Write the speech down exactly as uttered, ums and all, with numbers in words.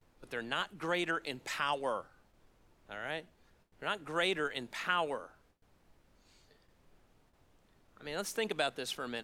but they're not greater in power. All right? They're not greater in power. I mean, let's think about this for a minute.